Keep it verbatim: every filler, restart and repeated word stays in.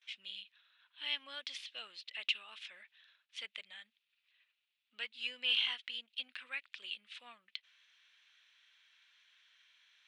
me, I am well disposed at your offer," said the nun. "But you may have been incorrectly informed.